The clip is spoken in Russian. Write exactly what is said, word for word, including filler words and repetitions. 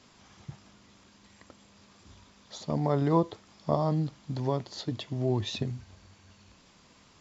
самолет ан двадцать восемь